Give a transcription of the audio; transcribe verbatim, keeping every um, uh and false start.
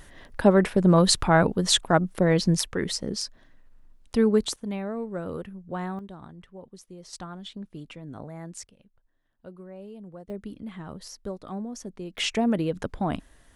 covered for the most part with scrub firs and spruces, through which the narrow road wound on to what was the astonishing feature in the landscape, a gray and weather-beaten house built almost at the extremity of the point,